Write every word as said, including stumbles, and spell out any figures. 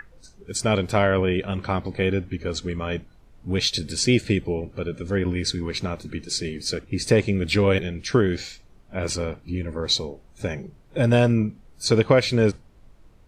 it's not entirely uncomplicated because we might wish to deceive people, but at the very least we wish not to be deceived. So he's taking the joy in truth as a universal thing. And then, so the question is,